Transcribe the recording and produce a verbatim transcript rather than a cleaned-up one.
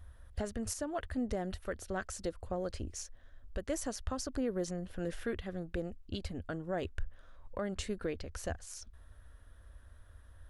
It has been somewhat condemned for its laxative qualities, but this has possibly arisen from the fruit having been eaten unripe, or in too great excess.